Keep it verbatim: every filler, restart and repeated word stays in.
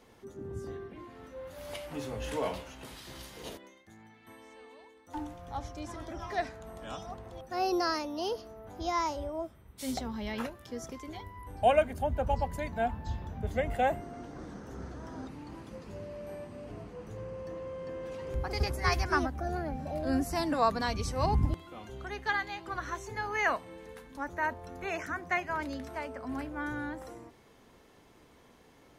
Wieso hast du Angst? So, auf diese Brücke. Ja? Nein, nein, nicht. Ja, jo. Attention, ja, jo. Kios geht in. Oh, schau, jetzt kommt der Papa gesehen, ne? Der Flinke. Oh, 手でつないでママ。うん、線路は危ないでしょ。これからね、この橋の上を渡って反対側に行きたいと思います。